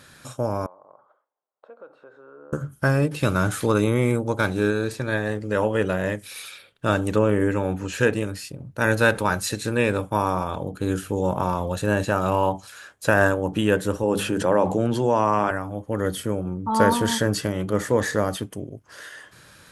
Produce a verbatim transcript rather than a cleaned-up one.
哇，这个其实还挺难说的，因为我感觉现在聊未来，啊、你都有一种不确定性。但是在短期之内的话，我可以说啊，我现在想要在我毕业之后去找找工作啊，然后或者去我们再去哦，申请一个硕士啊，去读。